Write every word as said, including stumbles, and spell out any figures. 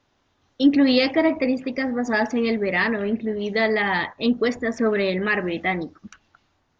Incluía características basadas en el verano, incluida la encuesta sobre el mar Británico.